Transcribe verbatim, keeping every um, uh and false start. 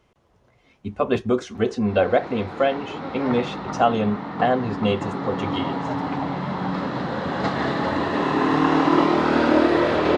He published books written directly in French, English, Italian, and his native Portuguese.